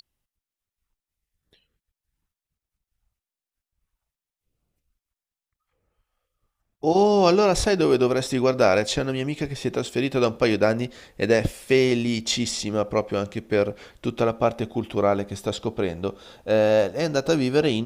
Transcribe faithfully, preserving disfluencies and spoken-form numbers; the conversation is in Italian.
Oh, allora sai dove dovresti guardare? C'è una mia amica che si è trasferita da un paio d'anni ed è felicissima proprio anche per tutta la parte culturale che sta scoprendo. Eh, è andata a vivere in